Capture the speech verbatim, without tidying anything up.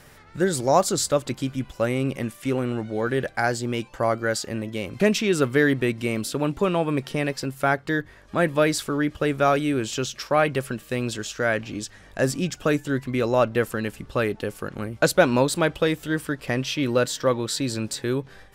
There's lots of stuff to keep you playing and feeling rewarded as you make progress in the game. Kenshi is a very big game, so when putting all the mechanics in factor, my advice for replay value is just try different things or strategies, as each playthrough can be a lot different if you play it differently. I spent most of my playthrough for Kenshi Let's Struggle Season two,